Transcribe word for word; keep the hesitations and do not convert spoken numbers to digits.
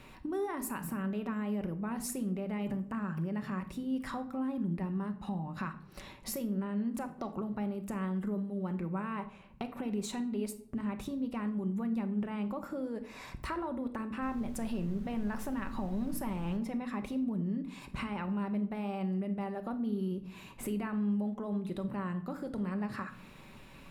เมื่อสสารใดๆหรือว่าสิ่งใดๆต่างๆเนี่ยนะคะที่เข้าใกล้หลุมดำมากพอค่ะสิ่งนั้นจะตกลงไปในจานรวมมวลหรือว่า accretion disk นะคะที่มีการหมุนวนอย่างแรงก็คือถ้าเราดูตามภาพเนี่ยจะเห็นเป็นลักษณะของแสงใช่ไหมคะที่หมุนแผ่ออกมาเป็นแบนเป็นแบนแล้วก็มีสีดำวงกลมอยู่ตรงกลางก็คือตรงนั้นแหละค่ะ